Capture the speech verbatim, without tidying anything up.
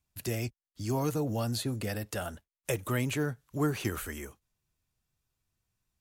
Day, you're the ones who get it done. At Grainger, we're here for you.